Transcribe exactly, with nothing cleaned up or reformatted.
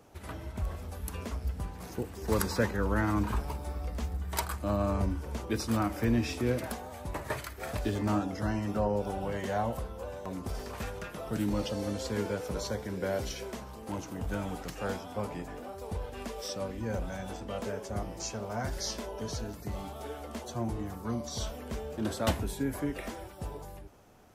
for, for the second round. Um, it's not finished yet. It's not drained all the way out. Um, pretty much I'm gonna save that for the second batch once we're done with the first bucket. So yeah, man, it's about that time to chillax. This is the Tongan Roots in the South Pacific.